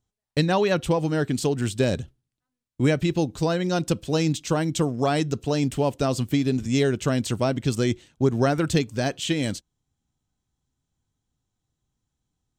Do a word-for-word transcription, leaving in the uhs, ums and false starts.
And now we have twelve American soldiers dead. We have people climbing onto planes trying to ride the plane twelve thousand feet into the air to try and survive because they would rather take that chance